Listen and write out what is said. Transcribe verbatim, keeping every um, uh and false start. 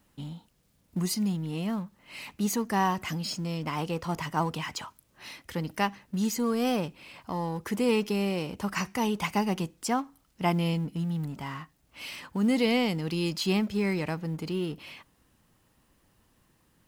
무슨 의미예요? 미소가 당신을 나에게 더 다가오게 하죠. 그러니까 미소에 어, 그대에게 더 가까이 다가가겠죠? 라는 의미입니다. 오늘은 우리 지엠피엘 여러분들이